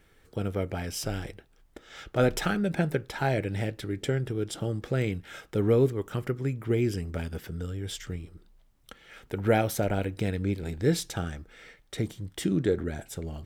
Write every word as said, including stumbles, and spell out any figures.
Guinevere by his side. By the time the panther tired and had to return to its home plain, the roes were comfortably grazing by the familiar stream. The drow set out again immediately, this time taking two dead rats along